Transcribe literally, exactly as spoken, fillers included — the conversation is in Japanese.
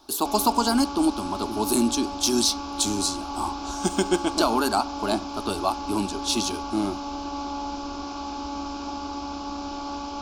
そこそこじゃねって思ってもまた午前中じゅうじじゅうじやなじゃあ俺らこれ例えばよんじゅう、よんじゅう、うん